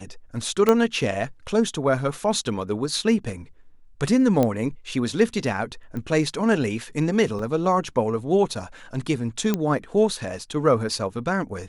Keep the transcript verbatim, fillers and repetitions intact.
and stood on a chair close to where her foster mother was sleeping. But in the morning she was lifted out and placed on a leaf in the middle of a large bowl of water and given two white horsehairs to row herself about with.